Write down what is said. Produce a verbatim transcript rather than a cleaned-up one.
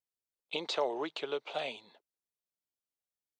Interauricular plane.